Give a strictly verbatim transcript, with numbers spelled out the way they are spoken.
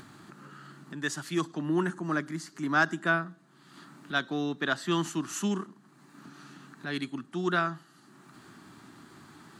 en desafíos comunes como la crisis climática, la cooperación sur-sur, la agricultura,